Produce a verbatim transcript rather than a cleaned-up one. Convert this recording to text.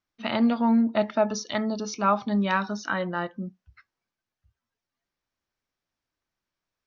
Veränderungen etwa bis Ende des laufenden Jahres einleiten.